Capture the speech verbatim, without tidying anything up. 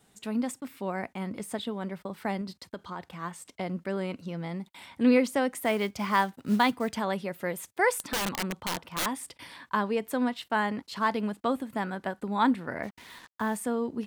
joined us before and is such a wonderful friend to the podcast and brilliant human. And we are so excited to have Mike Wartella here for his first time on the podcast. Uh, we had so much fun chatting with both of them about The Wanderer. Uh, so we